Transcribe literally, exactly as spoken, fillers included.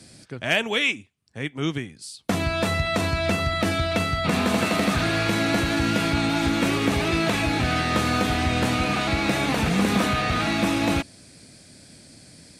Good. And we hate movies.